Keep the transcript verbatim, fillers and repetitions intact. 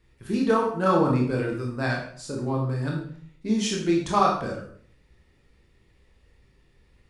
"If he don't know any better than that," said one man, "he should be taught better."